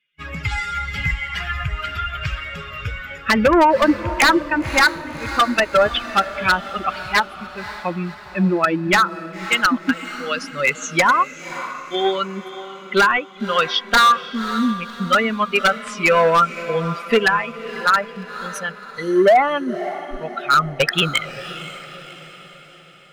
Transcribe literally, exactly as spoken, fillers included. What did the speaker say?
Hallo und ganz, ganz herzlich willkommen bei Deutschen Podcast und auch herzlich willkommen im neuen Jahr. Genau, ein frohes neues Jahr und gleich neu starten mit neuer Motivation und vielleicht gleich mit unserem Lernprogramm beginnen.